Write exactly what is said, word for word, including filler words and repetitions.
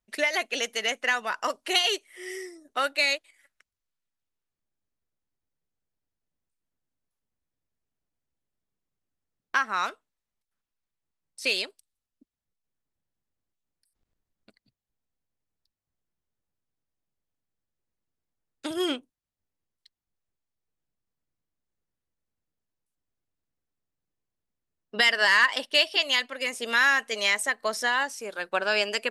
Claro que le tenés trauma. Ok, ok. Ajá, sí. Ujú. ¿Verdad? Es que es genial porque encima tenía esa cosa, si recuerdo bien, de que